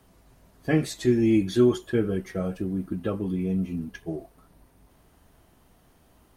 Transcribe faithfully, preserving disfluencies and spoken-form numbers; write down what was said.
Thanks to the exhaust turbocharger we could double the engine torque.